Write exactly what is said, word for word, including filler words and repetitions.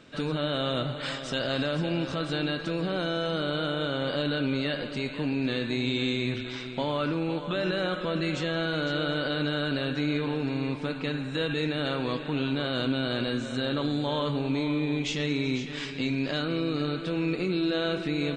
سألهم خزنتها ألم يأتكم نذير قالوا بلى قد جاءنا نذير فكذبنا وقلنا ما نزل الله من شيء إن أنتم إلا في